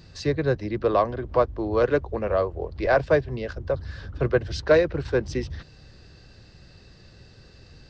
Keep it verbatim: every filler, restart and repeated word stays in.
seker dat hierdie belangrike pad behoorlik onderhou word. Die R vyfennegentig verbind verskeie provinsies